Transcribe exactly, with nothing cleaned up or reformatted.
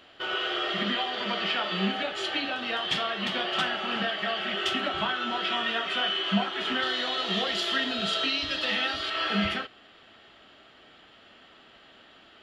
You can be all over but the shot. You've got speed on the outside. You've got Tyler Flynn back healthy. You've got Byron Marshall on the outside. Marcus Mariota, Royce Freeman, the speed that they have. And